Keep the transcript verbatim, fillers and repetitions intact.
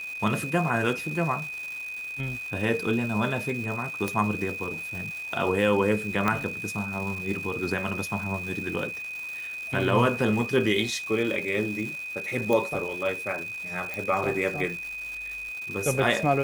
وانا في الجامعه، أنا دلوقتي في الجامعه. مم. فهي تقول لي انا وانا في الجامعه كنت بسمع عمرو دياب برضه، فاهم؟ او هي وهي في الجامعه كانت بتسمع محمد منير برضه زي ما انا بسمع محمد منير دلوقتي. فاللي هو مم. انت المطرب بيعيش كل الاجيال دي فتحبه اكتر، والله فعلا يعني انا بحب عمرو صح دياب صح. جدا. بس طب I- بتسمع له